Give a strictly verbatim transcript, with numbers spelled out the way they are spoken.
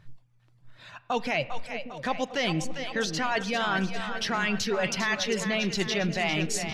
Okay, okay, a couple things. Here's Todd Young trying to attach his name to Jim Banks.